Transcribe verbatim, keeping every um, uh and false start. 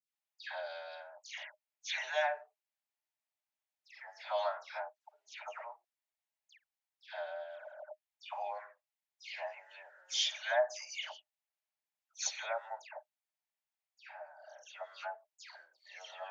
حزام يعني طبعا كان فاكره هو يعني من الشغلات السلام ممتع لما